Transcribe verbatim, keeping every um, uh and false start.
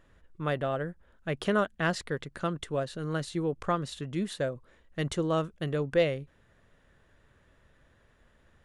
My daughter, I cannot ask her to come to us unless you will promise to do so, and to love and obey."